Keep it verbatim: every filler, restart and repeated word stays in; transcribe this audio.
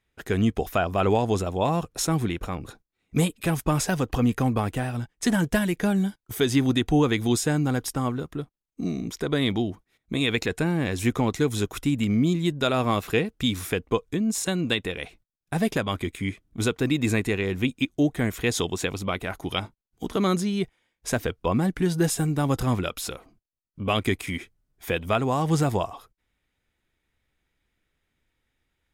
reconnu pour faire valoir vos avoirs sans vous les prendre. Mais quand vous pensez à votre premier compte bancaire, tu sais, dans le temps à l'école, là, vous faisiez vos dépôts avec vos scènes dans la petite enveloppe. Là. Hum, c'était bien beau. Mais avec le temps, ce vieux compte-là vous a coûté des milliers de dollars en frais, puis vous ne faites pas une scène d'intérêt. Avec la Banque Q, vous obtenez des intérêts élevés et aucun frais sur vos services bancaires courants. Autrement dit, ça fait pas mal plus de scènes dans votre enveloppe, ça. Banque Q, faites valoir vos avoirs.